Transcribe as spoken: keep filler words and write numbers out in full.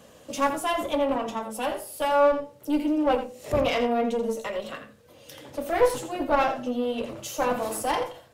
a travel size and a non-travel size, so you can like bring it anywhere and do this anytime. So first we've got the travel set,